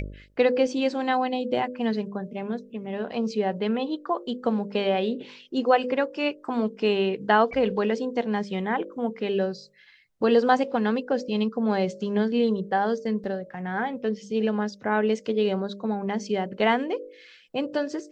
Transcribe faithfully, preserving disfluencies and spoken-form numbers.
Creo que sí es una buena idea que nos encontremos primero en Ciudad de México y como que de ahí, igual creo que como que dado que el vuelo es internacional, como que los vuelos más económicos tienen como destinos limitados dentro de Canadá, entonces sí lo más probable es que lleguemos como a una ciudad grande. Entonces,